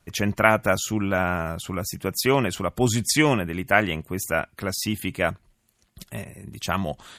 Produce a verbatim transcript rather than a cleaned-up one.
centrata sulla, sulla situazione, sulla posizione dell'Italia in questa classifica Eh, diciamo